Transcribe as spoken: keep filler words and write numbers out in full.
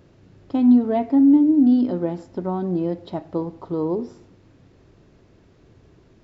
can you recommend me a restaurant near Chapel Close